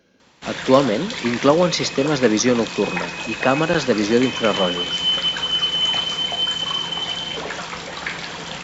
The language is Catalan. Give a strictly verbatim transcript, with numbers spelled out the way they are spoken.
Actualment inclouen sistemes de visió nocturna i càmeres de visió d'infrarojos.